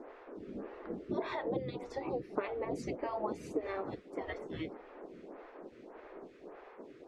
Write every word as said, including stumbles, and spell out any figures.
What happened next to him five minutes ago was now terrifying.